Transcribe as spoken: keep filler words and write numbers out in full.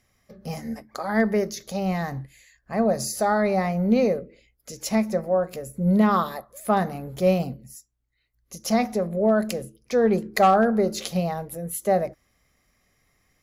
In the garbage can. I was sorry I knew. Detective work is not fun and games. Detective work is dirty garbage cans instead of